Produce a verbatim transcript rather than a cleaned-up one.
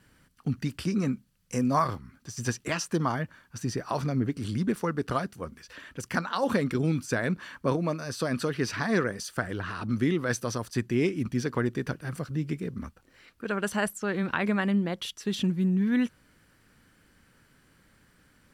Und die klingen enorm. Das ist das erste Mal, dass diese Aufnahme wirklich liebevoll betreut worden ist. Das kann auch ein Grund sein, warum man so ein solches High-Res-File haben will, weil es das auf C D in dieser Qualität halt einfach nie gegeben hat. Gut, aber das heißt so im allgemeinen Match zwischen Vinyl